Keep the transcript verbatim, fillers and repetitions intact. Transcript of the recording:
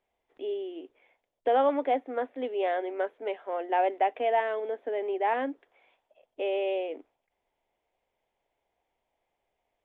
y todo como que es más liviano y más mejor. La verdad que da una serenidad. Eh,